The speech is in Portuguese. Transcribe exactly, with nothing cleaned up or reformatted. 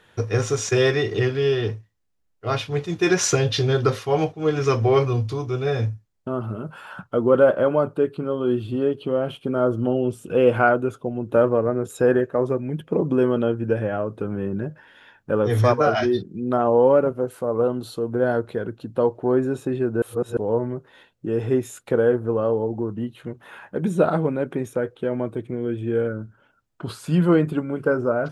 essa série, ele, eu acho muito interessante, né? Da forma como eles abordam tudo, né? Aham. Agora, é uma tecnologia que eu acho que nas mãos erradas, como estava lá na série, causa muito problema na vida real também, né? Ela É fala verdade. ali na hora, vai falando sobre, ah, eu quero que tal coisa seja dessa forma, e aí reescreve lá o algoritmo. É bizarro, né? Pensar que é uma tecnologia possível entre muitas aspas,